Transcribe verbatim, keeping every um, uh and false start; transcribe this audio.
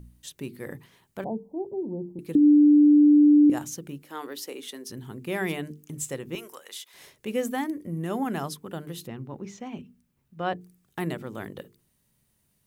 speaker, but I certainly wish we could gossipy conversations in Hungarian instead of English, because then no one else would understand what we say. But I never learned it.